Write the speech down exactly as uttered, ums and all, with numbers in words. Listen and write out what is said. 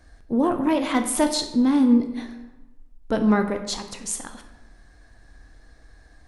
What right had such men? But Margaret checked herself.